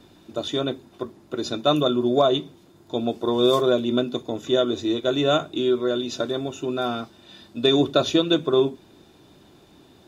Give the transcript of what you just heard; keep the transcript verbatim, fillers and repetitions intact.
presentando al Uruguay como proveedor de alimentos confiables y de calidad, y realizaremos una degustación de productos